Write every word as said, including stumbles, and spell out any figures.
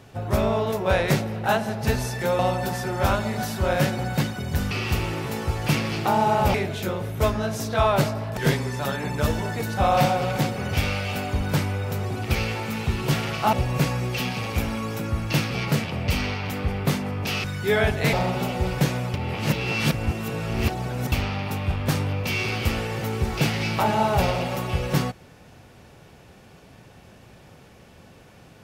Roll away as the disco organs around you sway. Ah, angel from the stars, strings on your noble guitar. Ah, you're an angel. Ah.